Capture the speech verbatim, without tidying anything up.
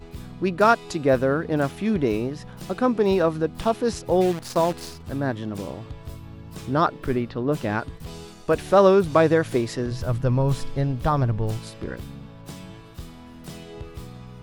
We got together in a few days a company of the toughest old salts imaginable. Not pretty to look at, but fellows by their faces of the most indomitable spirit.